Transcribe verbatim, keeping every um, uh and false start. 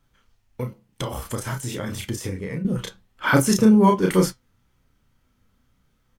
Und doch, was hat sich eigentlich bisher geändert? Hat sich denn überhaupt etwas